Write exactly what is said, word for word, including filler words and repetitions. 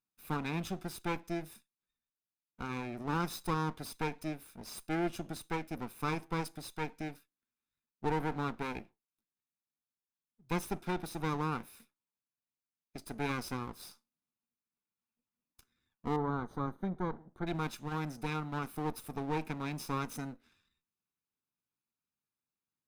financial perspective, a lifestyle perspective, a spiritual perspective, a faith-based perspective, whatever it might be. That's the purpose of our life, is to be ourselves. All right, so I think that pretty much winds down my thoughts for the week and my insights. And